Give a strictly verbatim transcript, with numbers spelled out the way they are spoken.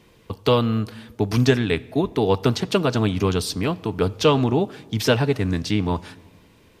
어떤 뭐 문제를 냈고 또 어떤 채점 과정이 이루어졌으며 또 몇 점으로 입사를 하게 됐는지 뭐